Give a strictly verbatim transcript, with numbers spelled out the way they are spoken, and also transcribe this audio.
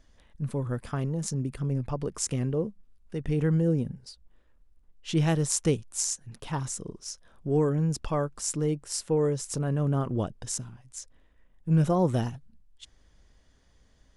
and for her kindness in becoming a public scandal, they paid her millions. She had estates and castles, warrens, parks, lakes, forests, and I know not what besides. And with all that,